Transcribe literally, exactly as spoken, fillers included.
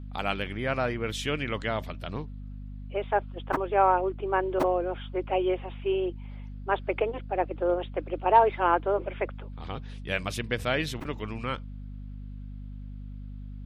a la alegría, a la diversión y lo que haga falta, ¿no? Exacto, estamos ya ultimando los detalles así más pequeños para que todo esté preparado y salga todo perfecto. Ajá. Y además empezáis, bueno, con una